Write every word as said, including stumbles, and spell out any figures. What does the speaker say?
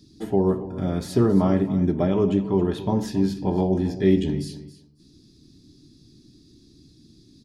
for uh, ceramide in the biological responses of all these agents.